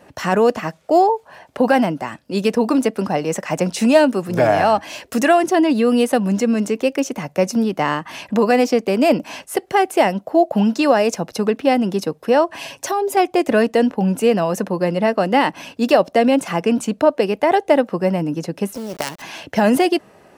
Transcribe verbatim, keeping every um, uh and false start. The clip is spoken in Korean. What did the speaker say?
바로 닦고 보관한다. 이게 도금 제품 관리에서 가장 중요한 부분이에요. 네. 부드러운 천을 이용해서 문질문질 깨끗이 닦아줍니다. 보관하실 때는 습하지 않고 공기와의 접촉을 피하는 게 좋고요. 처음 살 때 들어있던 봉지에 넣어서 보관을 하거나 이게 없다면 작은 지퍼백에 따로따로 보관하는 게 좋겠습니다. 변색이